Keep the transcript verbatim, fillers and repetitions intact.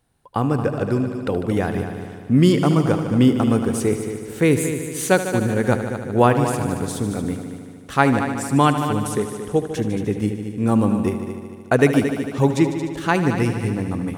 ꯑꯃꯗ ꯑꯗꯨꯝ ꯇꯧꯕ ꯌꯥꯔꯦ꯫ ꯃꯤ ꯑꯃꯒ ꯃꯤ ꯑꯃꯒꯁꯦ ꯐꯦꯁ ꯁꯛ ꯎꯅꯔꯒ ꯋꯥꯔꯤ ꯁꯥꯟꯅꯕꯁꯨ ꯉꯝꯃꯤ꯫ ꯊꯥꯏꯅ ꯁ꯭ꯃꯥꯔꯠꯐꯣꯟꯁꯦ ꯊꯣꯛꯇ꯭ꯔꯤꯉꯩꯗꯗꯤ ꯉꯝꯃꯝꯗꯦ꯫ ꯑꯗꯒꯤ ꯍꯧꯖꯤꯛ ꯊꯥꯏꯅꯗꯩ ꯍꯦꯟꯅ ꯉꯝꯃꯦ꯫